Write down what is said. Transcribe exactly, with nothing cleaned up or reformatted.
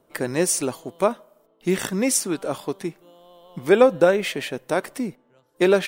כנס לחופה, הכניסו את אחותי, ולא די ששתקתי, אלא